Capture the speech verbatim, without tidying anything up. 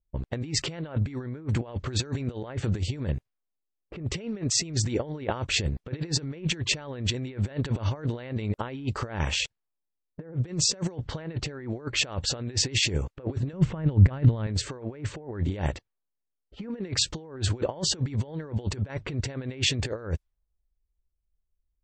and these cannot be removed while preserving the life of the human. Containment seems the only option, but it is a major challenge in the event of a hard landing, that is crash. There have been several planetary workshops on this issue, but with no final guidelines for a way forward yet. Human explorers would also be vulnerable to back contamination to Earth.